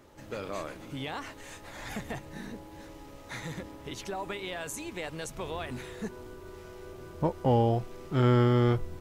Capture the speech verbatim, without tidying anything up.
bereuen. Ja? Ich glaube eher, Sie werden es bereuen. Oh oh. Äh...